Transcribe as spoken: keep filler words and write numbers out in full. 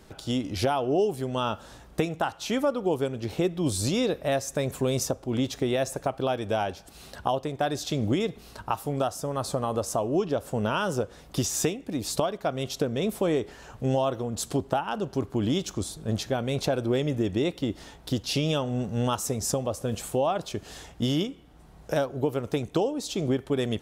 Que já houve uma tentativa do governo de reduzir esta influência política e esta capilaridade ao tentar extinguir a Fundação Nacional da Saúde, a FUNASA, que sempre, historicamente, também foi um órgão disputado por políticos. Antigamente era do M D B, que, que tinha um, uma ascensão bastante forte, e é, o governo tentou extinguir por M